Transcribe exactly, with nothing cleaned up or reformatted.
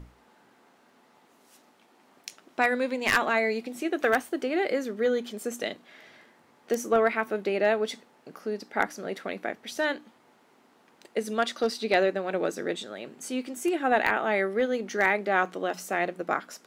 By removing the outlier, you can see that the rest of the data is really consistent. This lower half of data, which includes approximately twenty-five percent, is much closer together than what it was originally. So you can see how that outlier really dragged out the left side of the box